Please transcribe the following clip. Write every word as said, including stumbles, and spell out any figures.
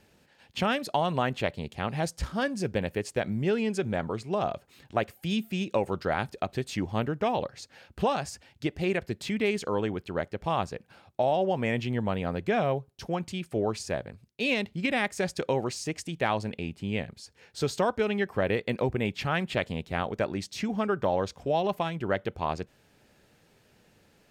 Chime's online checking account has tons of benefits that millions of members love, like fee-free overdraft up to two hundred dollars. Plus, get paid up to two days early with direct deposit, all while managing your money on the go twenty-four seven. And you get access to over sixty thousand A T Ms. So start building your credit and open a Chime checking account with at least two hundred dollars qualifying direct deposit.